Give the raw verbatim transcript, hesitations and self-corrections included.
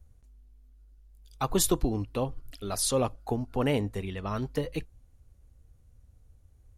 A questo punto, la sola componente rilevante è